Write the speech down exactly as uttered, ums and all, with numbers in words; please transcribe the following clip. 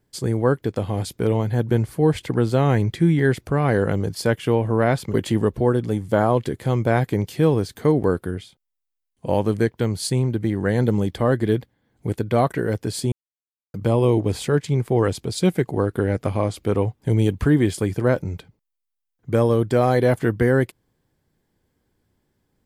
He worked at the hospital and had been forced to resign two years prior amid sexual harassment, which he reportedly vowed to come back and kill his co-workers. All the victims seemed to be randomly targeted, with the doctor at the scene. Bello was searching for a specific worker at the hospital whom he had previously threatened. Bello died after Barrick